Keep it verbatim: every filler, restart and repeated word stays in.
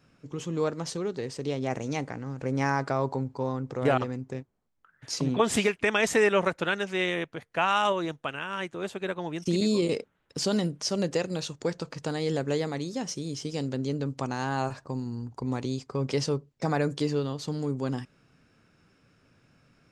Incluso un lugar más seguro te sería ya Reñaca, ¿no? Reñaca o Concón, Ya. probablemente. Sí. Concón sigue el tema ese de los restaurantes de pescado y empanadas y todo eso que era como bien Sí, típico. eh, son, en- son eternos esos puestos que están ahí en la playa amarilla, sí, siguen vendiendo empanadas con, con marisco, queso, camarón, queso, ¿no? Son muy buenas.